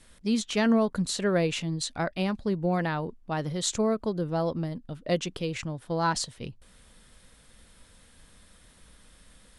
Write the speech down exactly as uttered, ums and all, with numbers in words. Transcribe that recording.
These general considerations are amply borne out by the historical development of educational philosophy.